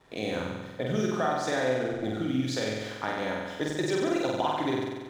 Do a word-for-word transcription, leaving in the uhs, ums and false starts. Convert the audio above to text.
am. And who do the crowd say I am, and who do you say I am? It's, it's a really evocative